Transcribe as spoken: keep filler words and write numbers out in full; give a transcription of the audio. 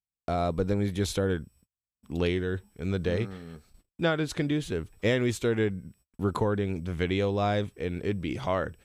uh, but then we just started later in the day. Mm. Not as conducive. And we started recording the video live, and it'd be hard.